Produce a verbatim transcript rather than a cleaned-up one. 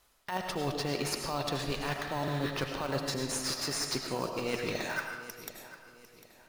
Atwater is part of the Akron Metropolitan Statistical Area.